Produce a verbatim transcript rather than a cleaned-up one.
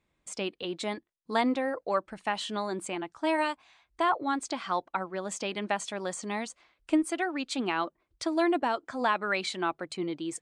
estate agent, lender, or professional in Santa Clara that wants to help our real estate investor listeners, consider reaching out to learn about collaboration opportunities